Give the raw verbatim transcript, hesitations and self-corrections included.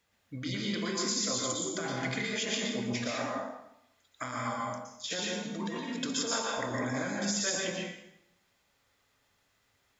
Bílí dvojici střelců tak vykryli všechny polůčka a Černý bude mít docela problém s své